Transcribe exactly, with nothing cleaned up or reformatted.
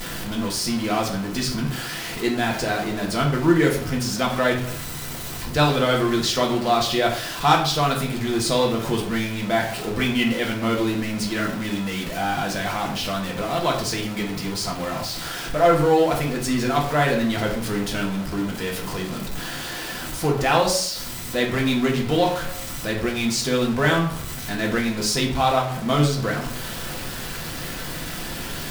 or Cedi Osman, the discman, in that uh, in that zone. But Rubio for Prince is an upgrade. Dellavedova really struggled last year. Hartenstein, I think, is really solid. Of course, bringing him back or bringing in Evan Mobley means you don't really need uh, Isaiah Hartenstein there. But I'd like to see him get a deal somewhere else. But overall, I think that he's an upgrade, and then you're hoping for internal improvement there for Cleveland. For Dallas, they bring in Reggie Bullock, they bring in Sterling Brown, and they bring in the C-parter Moses Brown.